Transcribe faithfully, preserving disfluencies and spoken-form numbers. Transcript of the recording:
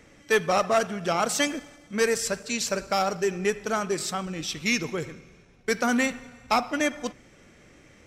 ਤੇ ਬਾਬਾ ਜੁਝਾਰ ਸਿੰਘ ਮੇਰੇ ਸੱਚੀ ਸਰਕਾਰ ਦੇ ਨੇਤਰਾਂ ਦੇ ਸਾਹਮਣੇ ਸ਼ਹੀਦ ਹੋਏ। ਪਿਤਾ ਨੇ ਆਪਣੇ ਪੁੱਤ